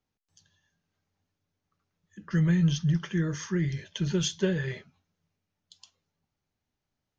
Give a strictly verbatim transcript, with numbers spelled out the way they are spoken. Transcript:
It remains nuclear-free to this day.